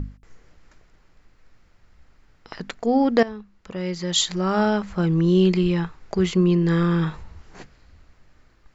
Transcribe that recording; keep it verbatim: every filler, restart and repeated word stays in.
Откуда произошла фамилия Кузьмина?